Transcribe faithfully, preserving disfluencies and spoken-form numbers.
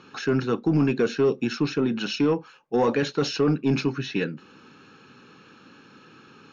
accions de comunicació i socialització o aquestes són insuficients.